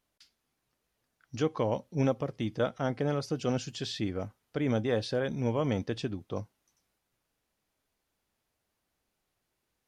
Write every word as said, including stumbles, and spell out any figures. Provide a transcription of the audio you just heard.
Giocò una partita anche nella stagione successiva, prima di essere nuovamente ceduto.